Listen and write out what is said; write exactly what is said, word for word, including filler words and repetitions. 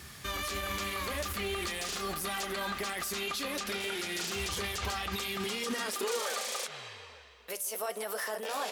В эфире клуб взорвем как Си четыре. Диджей, подними настрой, ведь сегодня выходной.